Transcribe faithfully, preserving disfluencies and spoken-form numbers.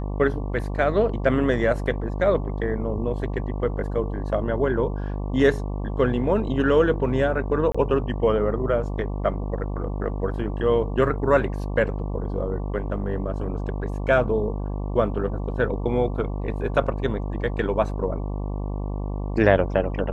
por eso pescado, y también me dirás qué pescado, porque no, no sé qué tipo de pescado utilizaba mi abuelo, y es con limón, y yo luego le ponía, recuerdo, otro tipo de verduras que tampoco recuerdo, pero por eso yo quiero, yo recurro al experto, por eso, a ver, cuéntame más o menos qué pescado, cuánto lo vas a cocer, o cómo, es esta parte que me explica que lo vas probando. Claro, claro, claro.